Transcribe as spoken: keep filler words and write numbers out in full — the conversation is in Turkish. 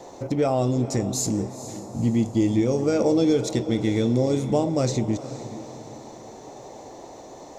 bir anın temsili gibi geliyor ve ona göre tüketmek gerekiyor. Noise bambaşka bir